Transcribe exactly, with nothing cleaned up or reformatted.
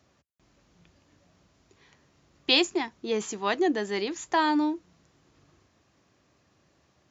песня я сегодня до зари встану